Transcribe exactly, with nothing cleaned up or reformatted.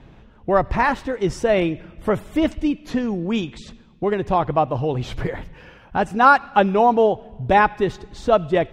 where a pastor is saying, for fifty-two weeks, we're going to talk about the Holy Spirit. That's not a normal Baptist subject